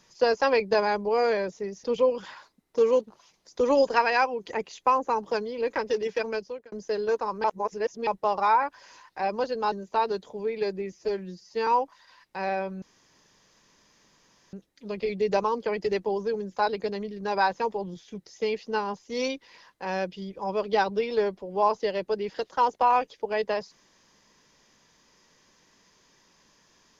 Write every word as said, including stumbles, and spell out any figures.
situation avec devant moi, c'est toujours, toujours, c'est toujours aux travailleurs à qui je pense en premier, là, quand il y a des fermetures comme celle-là, t'en mets en laisse temporaire. Euh, moi, j'ai demandé au ministère de trouver là, des solutions. Euh, donc, il y a eu des demandes qui ont été déposées au ministère de l'Économie et de l'Innovation pour du soutien financier. Euh, puis, on va regarder là, pour voir s'il n'y aurait pas des frais de transport qui pourraient être assurés